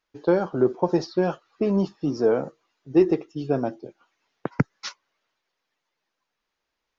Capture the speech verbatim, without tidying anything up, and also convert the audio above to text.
Directeur le professeur Penny Feather, détective amateur.